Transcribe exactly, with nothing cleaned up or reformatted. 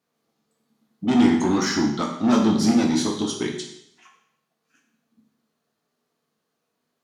Viene riconosciuta una dozzina di sottospecie.